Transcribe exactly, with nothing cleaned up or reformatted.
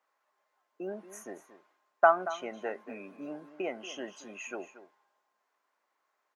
因此，当前的语音辨识技术